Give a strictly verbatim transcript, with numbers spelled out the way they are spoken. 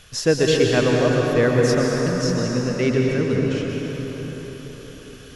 said that she had a love affair with some princeling in the native village.